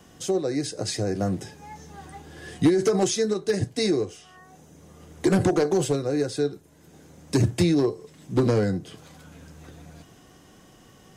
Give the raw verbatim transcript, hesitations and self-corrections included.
sola y es hacia adelante. Y hoy estamos siendo testigos, que no es poca cosa en la vida ser testigo de un evento.